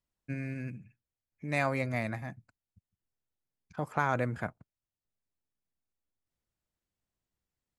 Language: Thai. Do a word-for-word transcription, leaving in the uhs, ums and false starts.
อืมแนวยังไงนะฮะคร่าวๆได้ไหมครับ